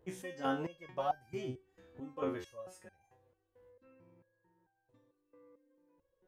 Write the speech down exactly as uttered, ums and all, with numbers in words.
इसे जानने के बाद ही उन पर विश्वास करें।